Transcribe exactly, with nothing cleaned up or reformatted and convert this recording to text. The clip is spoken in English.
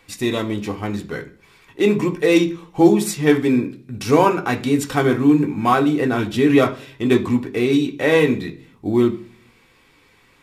Stadium in Johannesburg. In Group A, hosts have been drawn against Cameroon, Mali and Algeria in the Group A and will